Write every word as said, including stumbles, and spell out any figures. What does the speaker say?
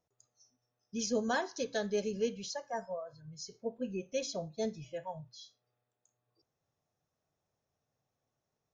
L'isomalt est un dérivé du saccharose, mais ses propriétés sont bien différentes.